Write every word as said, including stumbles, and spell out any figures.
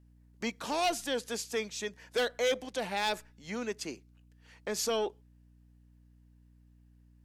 Because there's distinction, they're able to have unity. And so